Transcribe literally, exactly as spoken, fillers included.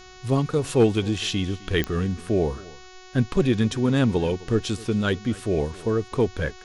Vanka folded a sheet of paper in four and put it into an envelope purchased the night before for a kopeck.